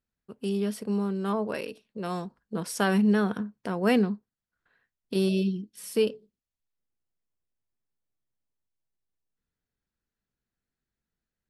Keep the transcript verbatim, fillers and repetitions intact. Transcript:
Y yo así como, no, güey, no, no sabes nada, está bueno. Y sí,